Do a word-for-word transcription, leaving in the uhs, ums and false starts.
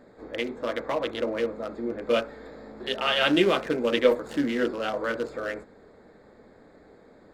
right? So I could probably get away with not doing it, but I, I knew I couldn't let it go for two years without registering.